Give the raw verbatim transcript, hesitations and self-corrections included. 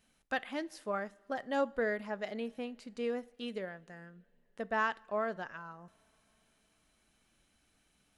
But henceforth let no bird have anything to do with either of them, the bat or the owl.